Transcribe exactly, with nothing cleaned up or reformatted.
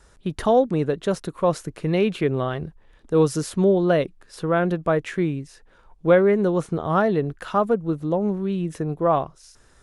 He told me that just across the Canadian line there was a small lake surrounded by trees, wherein there was an island covered with long reeds and grass.